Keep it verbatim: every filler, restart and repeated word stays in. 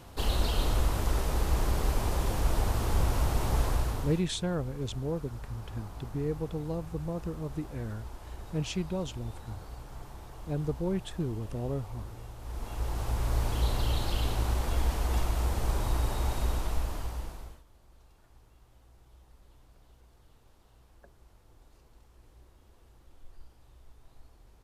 Lady Sarah is more than content to be able to love the mother of the heir, and she does love her, and the boy too with all her heart.